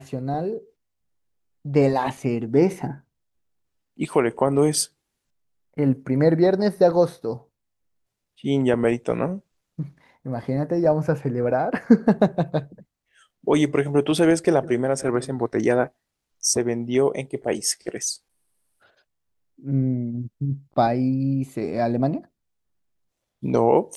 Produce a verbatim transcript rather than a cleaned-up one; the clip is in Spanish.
Nacional de la cerveza. Híjole, ¿cuándo es? El primer viernes de agosto. Sí, ya merito, ¿no? Imagínate, ya vamos a celebrar. Oye, por ejemplo, ¿tú sabías que la primera cerveza embotellada se vendió en qué país crees? Mm, país, eh, Alemania. No,